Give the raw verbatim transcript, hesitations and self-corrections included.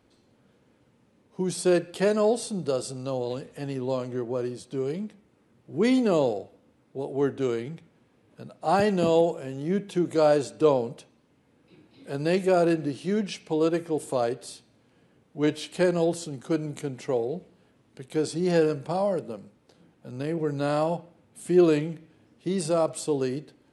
who said, Ken Olson doesn't know any longer what he's doing. We know what we're doing, and I know, and you two guys don't. And they got into huge political fights, which Ken Olson couldn't control because he had empowered them. And they were now feeling he's obsolete,